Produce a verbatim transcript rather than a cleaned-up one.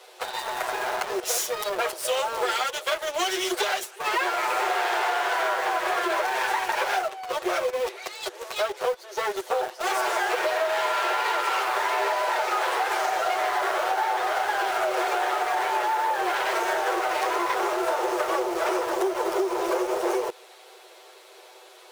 I'm so proud of every one of you guys. I'm proud of you. Our coach is on the first.